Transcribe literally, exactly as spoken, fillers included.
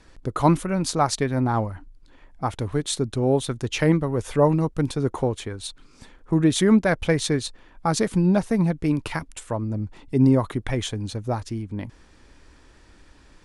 The conference lasted an hour, after which the doors of the chamber were thrown open to the courtiers, who resumed their places as if nothing had been kept from them in the occupations of that evening.